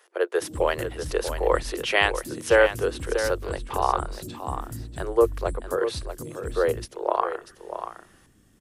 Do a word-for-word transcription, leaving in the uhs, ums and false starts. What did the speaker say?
But at this point in his discourse, it chanced that Zarathustra suddenly paused and looked like a person in the greatest alarm.